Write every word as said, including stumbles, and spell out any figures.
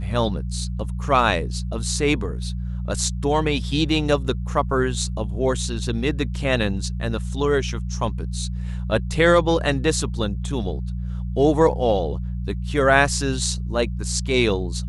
helmets, of cries, of sabers, a stormy heating of the cruppers of horses amid the cannons and the flourish of trumpets, a terrible and disciplined tumult. Over all, the cuirasses, like the scales